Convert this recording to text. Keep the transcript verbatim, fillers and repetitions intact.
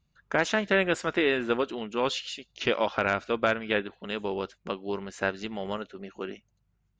قشنگترین قسمت ازدواج اونجاست که آخر هفته برمیگردی خونه بابات و قرمه سبزی مامانتو میخوری.